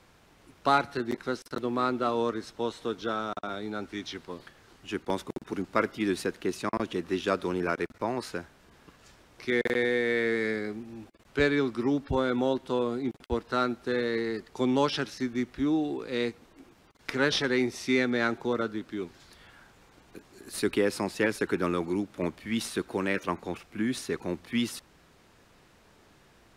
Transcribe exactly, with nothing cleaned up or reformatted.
Parte di questa domanda ho risposto già in anticipo. Je pense que pour une partie de cette question, j'ai déjà donné la réponse. Che per il gruppo è molto importante conoscersi di più e crescere insieme ancora di più. Ce qui est essentiel, c'est que dans le groupe, on puisse se connaître encore plus et qu'on puisse